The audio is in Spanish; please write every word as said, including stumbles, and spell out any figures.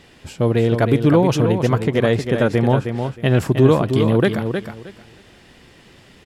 sobre el capítulo o sobre temas que queráis que tratemos en el futuro aquí en Eureka.